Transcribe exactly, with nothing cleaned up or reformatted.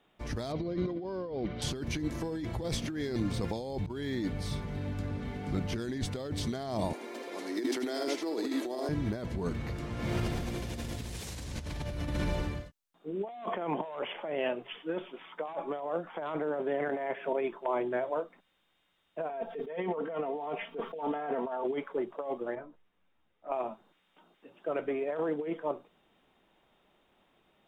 Traveling the world, searching for equestrians of all breeds. The journey starts now on the International Equine Network. Welcome, horse fans. This is Scott Miller, founder of the International Equine Network. Uh, today we're going to launch the format of our weekly program. Uh, it's going to be every week on